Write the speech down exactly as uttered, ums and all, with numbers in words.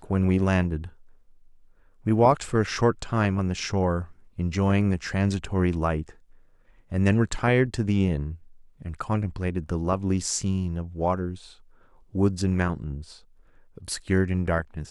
when we landed. We walked for a short time on the shore, enjoying the transitory light, and then retired to the inn and contemplated the lovely scene of waters, woods, and mountains, obscured in darkness